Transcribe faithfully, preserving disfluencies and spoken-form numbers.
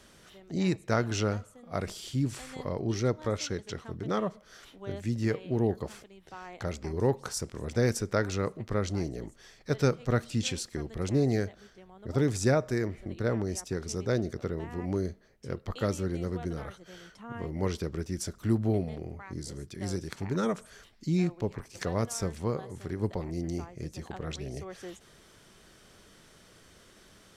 и также архив уже прошедших вебинаров в виде уроков. Каждый урок сопровождается также упражнением. Это практические упражнения, которые взяты прямо из тех заданий, которые мы показывали на вебинарах. Вы можете обратиться к любому из этих, из этих вебинаров и попрактиковаться в, в выполнении этих упражнений.